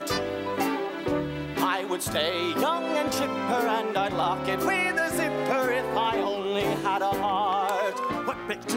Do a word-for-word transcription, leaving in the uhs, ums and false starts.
I would stay young and chipper, and I'd lock it with a zipper if I only had a heart. What